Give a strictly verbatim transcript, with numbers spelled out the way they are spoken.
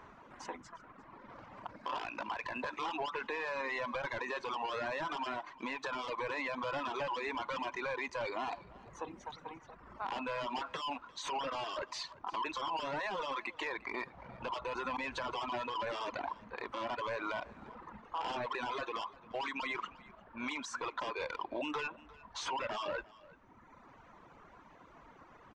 சரிங்க சார். அந்த மாதிரி கண்டென்ட் எல்லாம் போட்டுட்டு என் பேரை கடைசியா சொல்லும் போதாயா நம்ம நியூஸ் சேனலோட பேரு என் பேரை நல்லா போய் மக்கள் மத்தியில ரீச் ஆகும். சரிங்க சார் சரிங்க சார். அந்த மற்றும் சூழராஜ் அப்படின்னு சொல்லும் போதாயா அதுல ஒரு கிக்கே இருக்கு. இந்த பத்து வருஷத்துக்கு நியூஸ் சேனல் தொடங்க வந்து ஒரு பயம் பார்த்தேன். இப்ப வேற பயம் இல்ல. எப்படி நல்லா சொல்லுவான் போலி மயிர் மீம்ஸ்களுக்காக உங்கள் சூழராஜ்.